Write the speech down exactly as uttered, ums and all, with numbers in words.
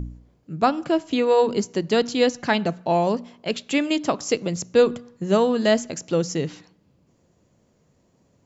Bunker fuel is the dirtiest kind of oil, extremely toxic when spilled, though less explosive.